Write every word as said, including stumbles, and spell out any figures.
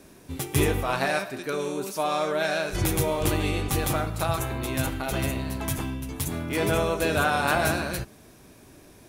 If I have to go as far as New Orleans, if I'm talking to you, honey, you know that I